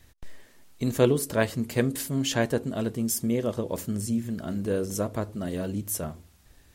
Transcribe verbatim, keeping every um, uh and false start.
In verlustreichen Kämpfen scheiterten allerdings mehrere Offensiven an der Sapatnaja Liza.